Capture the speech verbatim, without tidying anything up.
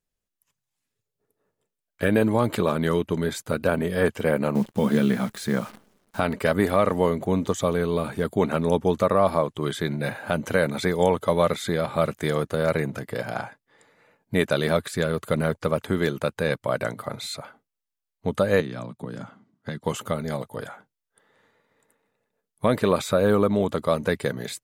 Ennen vankilaan joutumista Danny ei treenannut pohjelihaksia. Hän kävi harvoin kuntosalilla ja kun hän lopulta raahautui sinne, hän treenasi olkavarsia, hartioita ja rintakehää. Niitä lihaksia, jotka näyttävät hyviltä teepaidan kanssa. Mutta ei jalkoja, ei koskaan jalkoja. Vankilassa ei ole muutakaan tekemistä.